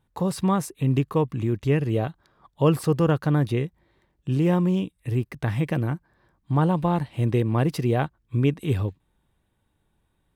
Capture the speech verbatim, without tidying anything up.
Cosmas ᱤᱱᱰᱤᱠᱚᱯ ᱞᱩᱴᱤᱭᱟᱨ ᱨᱮᱭᱟᱜ ᱚᱞ ᱥᱚᱫᱚᱨ ᱟᱠᱟᱱᱟ ᱡᱮ ᱞᱤᱭᱟᱢᱤ ᱨᱤᱠ ᱛᱟᱦᱮᱸ ᱠᱟᱱᱟ ᱢᱟᱞᱟᱵᱟᱨ ᱦᱮᱸᱫᱮ ᱢᱟᱹᱨᱤᱪ ᱨᱮᱭᱟᱜ ᱢᱤᱫ ᱮᱦᱚᱵ ᱾